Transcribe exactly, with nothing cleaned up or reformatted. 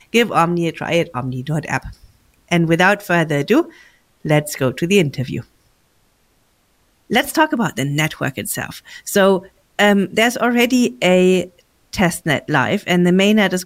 give Omni a try at omni dot app. And without further ado, let's go to the interview. Let's talk about the network itself. So um, there's already a testnet live, and the mainnet is